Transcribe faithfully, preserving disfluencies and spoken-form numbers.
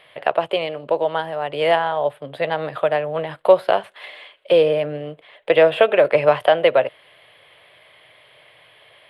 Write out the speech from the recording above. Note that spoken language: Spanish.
capaz tienen un poco más de variedad o funcionan mejor algunas cosas, em, pero yo creo que es bastante parecido.